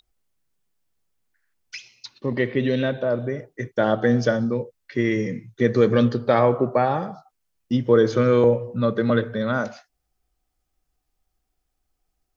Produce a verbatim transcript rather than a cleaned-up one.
Porque es que yo en la tarde estaba pensando que, que tú de pronto estabas ocupada y por eso no, no te molesté más.